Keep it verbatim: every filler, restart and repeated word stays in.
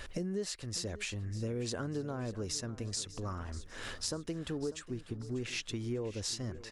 In this conception, there is undeniably something sublime, something to which we could wish to yield assent.